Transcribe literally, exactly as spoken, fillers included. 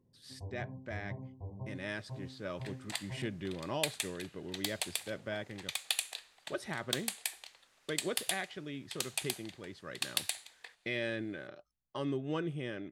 step back and ask yourself, which you should do on all stories, but where we have to step back and go, what's happening? Like, what's actually sort of taking place right now? And uh, on the one hand,